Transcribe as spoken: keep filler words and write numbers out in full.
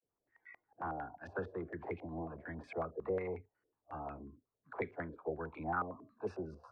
uh, especially if you're taking a lot of drinks throughout the day, um, quick drinks while working out. This is